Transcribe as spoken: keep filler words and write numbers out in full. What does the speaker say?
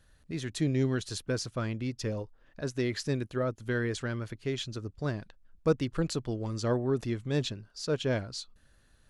These are too numerous to specify in detail, as they extended throughout the various ramifications of the plant, but the principal ones are worthy of mention, such as